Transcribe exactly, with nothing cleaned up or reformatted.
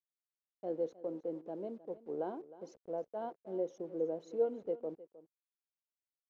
El descontentament popular esclatà en les sublevacions de Constança.